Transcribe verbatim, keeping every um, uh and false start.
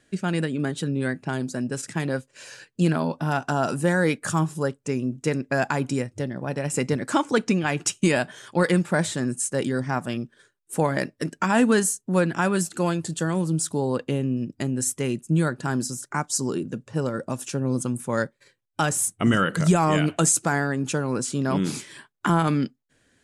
Funny that you mentioned New York Times and this kind of, you know, uh, uh, very conflicting din- uh, idea, dinner. Why did I say dinner? Conflicting idea or impressions that you're having for it. And I was, when I was going to journalism school in, in the States, New York Times was absolutely the pillar of journalism for us America, young, yeah. aspiring journalists, you know. Mm. Um,